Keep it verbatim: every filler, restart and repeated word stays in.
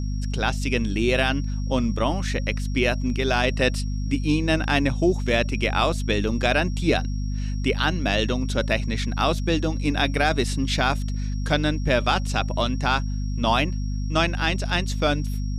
klassischen Lehrern und Brancheexperten geleitet, die ihnen eine hochwertige Ausbildung garantieren. Die Anmeldung zur technischen Ausbildung in Agrarwissenschaft können per WhatsApp unter neun neun eins eins fünf